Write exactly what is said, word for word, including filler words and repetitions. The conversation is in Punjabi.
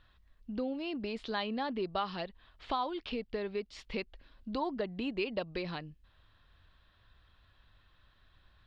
ਦੋਵੇਂ ਬੇਸਲਾਈਨਾਂ ਦੇ ਬਾਹਰ ਫਾਉਲ ਖੇਤਰ ਵਿੱਚ ਸਥਿਤ ਦੋ ਗੱਡੀ ਦੇ ਡੱਬੇ ਹਨ।